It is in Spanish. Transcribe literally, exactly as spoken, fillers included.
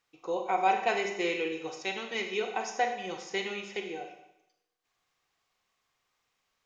Abarca desde el Oligoceno medio hasta el Mioceno inferior.